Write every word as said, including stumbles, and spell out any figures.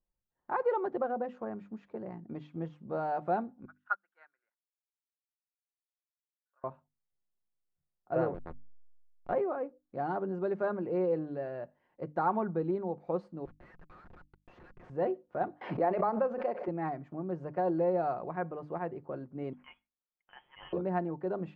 عادي لما تبقى غبية شوية مش مشكلة يعني، مش مش ب- فاهم، مفيش حد كامل يعني بصراحة. الو. ايوه ايوه، يعني انا بالنسبة لي فاهم الايه ال- التعامل بلين وبحسن و- ازاي فاهم، يعني يبقى عندها ذكاء اجتماعي، مش مهم الذكاء اللي هي واحد بلس واحد ايكوال اتنين، مهني وكده مش